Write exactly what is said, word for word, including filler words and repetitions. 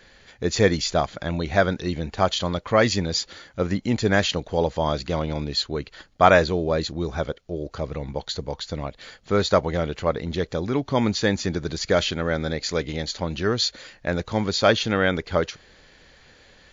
It's heady stuff, and we haven't even touched on the craziness of the international qualifiers going on this week. But as always, we'll have it all covered on Box to Box tonight. First up, we're going to try to inject a little common sense into the discussion around the next leg against Honduras and the conversation around the coach.